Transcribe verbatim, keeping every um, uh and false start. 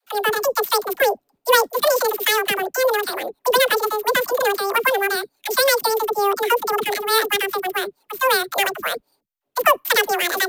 I mean, but I think that's straight to this point. You're right, discrimination is a societal problem and a military one. We bring our prejudices with us into the military or form them while there, and share my experiences with you in the hopes that they will become as rare as black officers once were, but still rare, but not like before. This quote stuck out to me a lot as I